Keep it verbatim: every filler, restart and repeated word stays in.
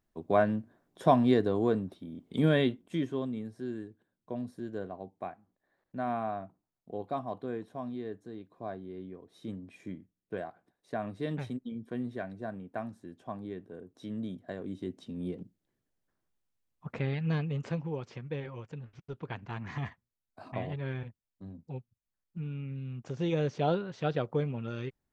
有关创业的问题，因为据说您是公司的老板，那我刚好对创业这一块也有兴趣，对啊，想先嗯，请您分享一下你当时创业的经历，还有一些经验。OK，那您称呼我前辈，我真的是不敢当，哎，因好，为嗯我嗯，只是一个小小小规模的